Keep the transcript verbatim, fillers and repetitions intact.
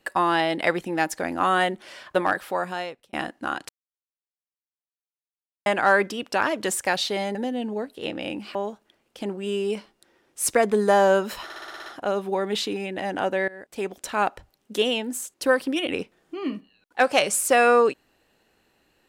on everything that's going on. The Mark four hype can't not. And our deep dive discussion, women in wargaming. How can we spread the love of War Machine and other tabletop games to our community? Hmm. Okay, so